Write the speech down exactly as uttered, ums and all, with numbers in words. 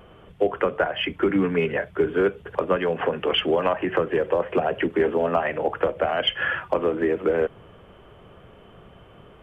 oktatási körülmények között az nagyon fontos volna, hisz azért azt látjuk, hogy az online oktatás az azért